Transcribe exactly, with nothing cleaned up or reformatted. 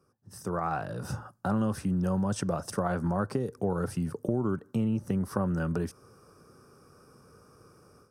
Thrive. I don't know if you know much about Thrive Market or if you've ordered anything from them, but if